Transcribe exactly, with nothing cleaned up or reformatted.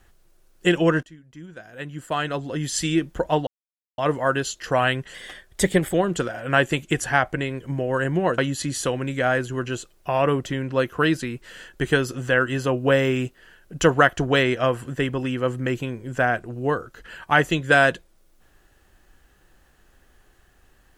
in order to do that. And you find, a, you see a lot of artists trying to conform to that. And I think it's happening more and more. You see so many guys who are just auto-tuned like crazy because there is a way, direct way of, they believe, of making that work. I think that